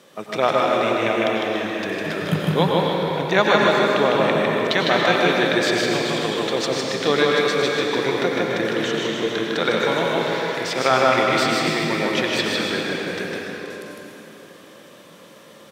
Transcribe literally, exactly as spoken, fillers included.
Altra linea proveniente. Andiamo ad effettuare chiamata e vedere se il nostro trasmettitore trasmette correttamente il suono del telefono, che sarà anche visibile con l'accensione del